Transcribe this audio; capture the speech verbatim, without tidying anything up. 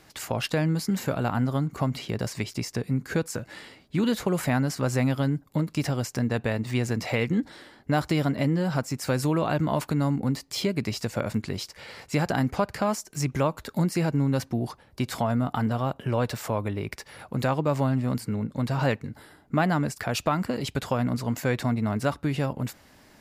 Vorstellen müssen für alle anderen kommt hier das Wichtigste in Kürze. Judith Holofernes war Sängerin und Gitarristin der Band Wir sind Helden. Nach deren Ende hat sie zwei Soloalben aufgenommen und Tiergedichte veröffentlicht. Sie hat einen Podcast, sie bloggt und sie hat nun das Buch Die Träume anderer Leute vorgelegt. Und darüber wollen wir uns nun unterhalten. Mein Name ist Kai Spanke, ich betreue in unserem Feuilleton die neuen Sachbücher und